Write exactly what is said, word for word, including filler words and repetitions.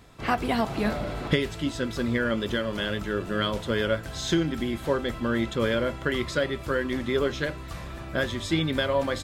Happy to help you. Hey, it's Keith Simpson here. I'm the general manager of Norrell Toyota, soon to be Fort McMurray Toyota. Pretty excited for our new dealership. As you've seen, you met all my